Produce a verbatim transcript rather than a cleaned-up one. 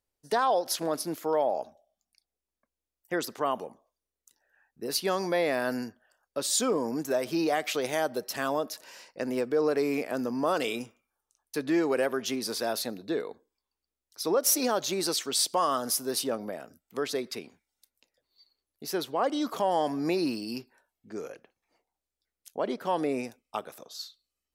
doubts once and for all. Here's the problem. This young man assumed that he actually had the talent and the ability and the money to do whatever Jesus asked him to do. So let's see how Jesus responds to this young man. Verse eighteen. He says, "Why do you call me good? Why do you call me agathos?"